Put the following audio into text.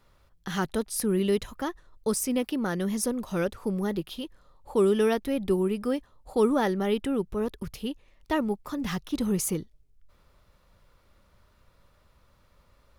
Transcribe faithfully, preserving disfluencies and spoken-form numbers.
হাতত ছুৰী লৈ থকা অচিনাকি মানুহ এজন ঘৰত সোমোৱা দেখি সৰু ল'ৰাটোৱে দৌৰি গৈ সৰু আলমাৰিটোৰ ওপৰত উঠি তাৰ মুখখন ঢাকি ধৰিছিল।